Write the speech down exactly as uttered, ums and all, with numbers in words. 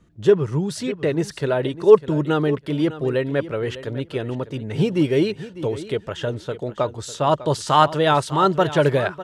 जब रूसी टेनिस खिलाड़ी को टूर्नामेंट के लिए पोलैंड में प्रवेश करने की अनुमति नहीं दी गई तो उसके प्रशंसकों का गुस्सा तो सातवें आसमान पर चढ़ गया।